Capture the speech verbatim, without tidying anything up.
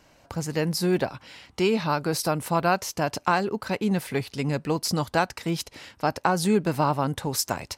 Präsident Söder. De ha gestern fordert, dat all Ukraine-Flüchtlinge bloß noch dat kriegt, wat Asylbewahrern toasteit.